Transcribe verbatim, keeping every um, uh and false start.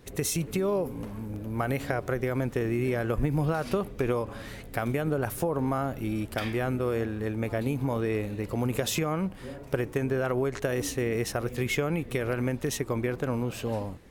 Este sitio maneja prácticamente, diría, los mismos datos, pero cambiando la forma y cambiando el, el mecanismo de, de comunicación, pretende dar vuelta a ese, esa restricción y que realmente se convierta en un uso